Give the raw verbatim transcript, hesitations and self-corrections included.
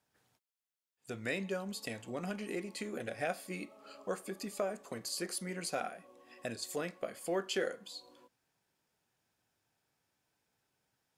The main dome stands one hundred eighty-two and a half feet or fifty-five point six meters high and is flanked by four cherubs.